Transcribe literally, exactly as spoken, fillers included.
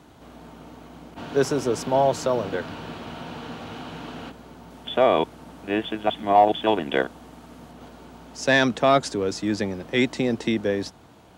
This is a small cylinder. So, this is a small cylinder. Sam talks to us using an A T and T-based